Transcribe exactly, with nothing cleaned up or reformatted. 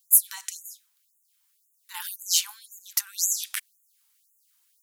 La religion, mythologie